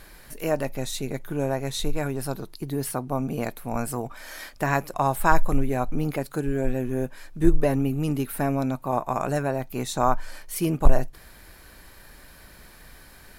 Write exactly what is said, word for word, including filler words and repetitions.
Érdekessége, különlegessége, hogy az adott időszakban miért vonzó. Tehát a fákon ugye a minket körülölelő bükkben még mindig fenn vannak a, a levelek és a színpalett.